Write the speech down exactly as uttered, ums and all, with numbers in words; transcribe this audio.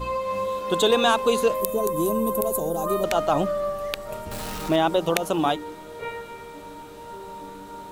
तो चलिए मैं आपको इस गेम में थोड़ा सा और आगे बताता हूँ। मैं यहाँ पे थोड़ा सा माइक